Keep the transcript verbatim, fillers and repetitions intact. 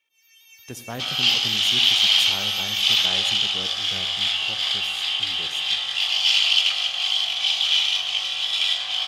Des Weiteren organisierte sie zahlreiche Reisen bedeutender Importes im Westen.